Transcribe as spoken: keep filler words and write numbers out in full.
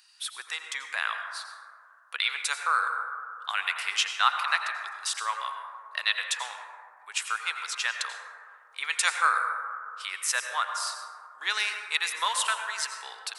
was within due bounds, but even to her, on an occasion not connected with Nostromo, and in a tone which for him was gentle, even to her, he had said once, "Really, it is most unreasonable to